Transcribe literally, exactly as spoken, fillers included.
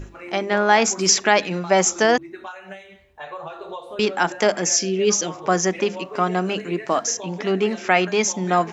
Analysts describe investors bid after a series of positive economic reports, including Friday's November